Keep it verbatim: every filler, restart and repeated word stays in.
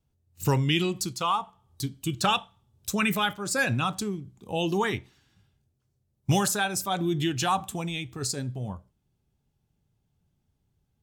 from middle to top to, to top twenty-five percent, not to all the way. More satisfied with your job, twenty-eight percent more.